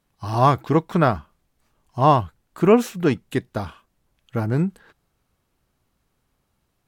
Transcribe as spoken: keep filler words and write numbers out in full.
아, 그렇구나. 아, 그럴 수도 있겠다. 라는